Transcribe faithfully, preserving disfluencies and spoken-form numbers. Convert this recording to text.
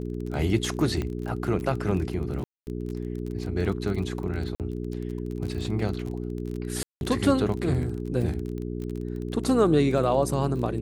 아 이게 축구지 딱 그런 딱 그런 느낌이 오더라고. 그래서 매력적인 축구를 해서 진짜 신기하더라고요. 토튼 네. 네. 토트넘 얘기가 나와서 하는 말인데